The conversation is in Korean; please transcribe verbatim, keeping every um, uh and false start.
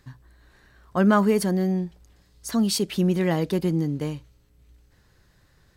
얼마 후에 저는 성희 씨의 비밀을 알게 됐는데